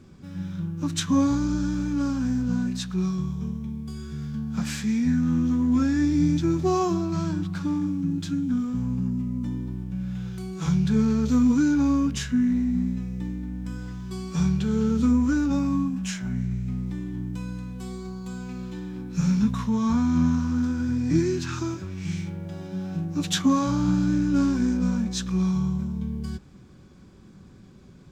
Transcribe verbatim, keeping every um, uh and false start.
of twilight's glow. I feel the weight of all I've come to know. Under the willow tree, under the willow tree, and the quiet hush of twilight's glow.